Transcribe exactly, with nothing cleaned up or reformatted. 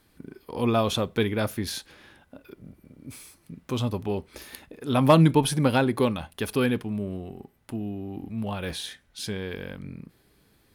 όλα όσα περιγράφεις, πώς να το πω, λαμβάνουν υπόψη τη μεγάλη εικόνα. Και αυτό είναι που μου, που μου αρέσει σε,